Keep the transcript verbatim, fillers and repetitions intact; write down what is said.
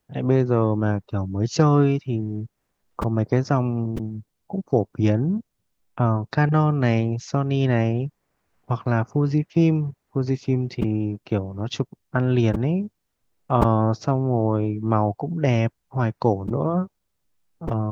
Hay bây giờ mà kiểu mới chơi thì có mấy cái dòng cũng phổ biến ở Canon này, Sony này, hoặc là Fujifilm. Fujifilm thì kiểu nó chụp ăn liền ấy. Ờ, xong rồi màu cũng đẹp, hoài cổ nữa. Ờ,